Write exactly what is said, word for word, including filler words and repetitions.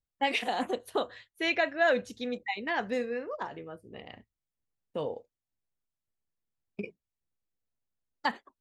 だから、そう、性格は内気みたいな部分はありますね。そう。えあ、